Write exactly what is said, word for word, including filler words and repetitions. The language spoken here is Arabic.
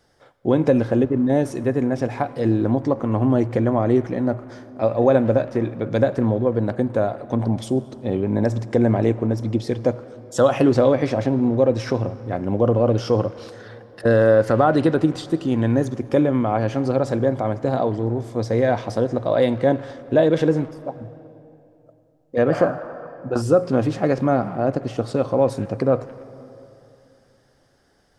وانت اللي خليت الناس اديت الناس الحق المطلق ان هم يتكلموا عليك، لانك اولا بدات بدات الموضوع بانك انت كنت مبسوط بان الناس بتتكلم عليك والناس بتجيب سيرتك، سواء حلو سواء وحش، عشان مجرد الشهره، يعني لمجرد غرض الشهره. آه، فبعد كده تيجي تشتكي ان الناس بتتكلم عشان ظاهره سلبيه انت عملتها او ظروف سيئه حصلت لك او ايا كان. لا يا باشا، لازم تستحمل يا باشا. بالظبط، ما فيش حاجه اسمها حياتك الشخصيه، خلاص انت كده.